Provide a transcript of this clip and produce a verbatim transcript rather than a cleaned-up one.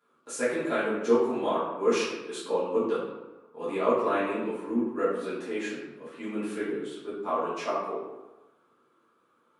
A second kind of Jokumar worship is called Muddam, or the outlining of rude representation of human figures with powdered charcoal.